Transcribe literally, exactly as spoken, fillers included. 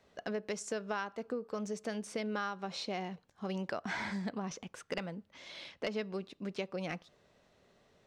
vypisovat, jakou konzistenci má vaše hovínko, váš exkrement. Takže buď, buď jako nějaký